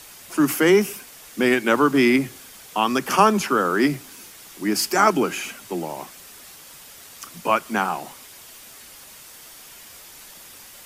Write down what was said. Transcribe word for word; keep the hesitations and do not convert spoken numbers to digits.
Through faith, may it never be. On the contrary, we establish the law. But now.